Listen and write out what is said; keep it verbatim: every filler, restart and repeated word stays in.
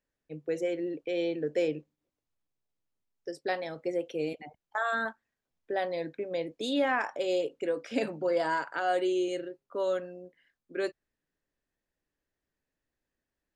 en pues el, el hotel. Entonces planeo que se queden allá, planeo el primer día, eh, creo que voy a abrir con broche